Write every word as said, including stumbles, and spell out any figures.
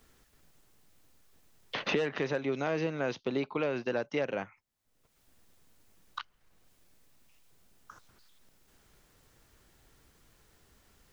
Sí, el que salió una vez en las películas de la Tierra.